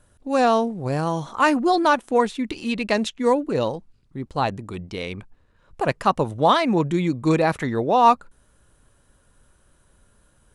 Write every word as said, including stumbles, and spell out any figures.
"Well, well, I will not force you to eat against your will," replied the good dame, "but a cup of wine will do you good after your walk."